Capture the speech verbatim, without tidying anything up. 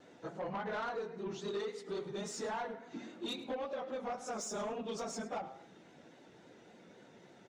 reforma agrária, dos direitos previdenciários e contra a privatização dos assentamentos.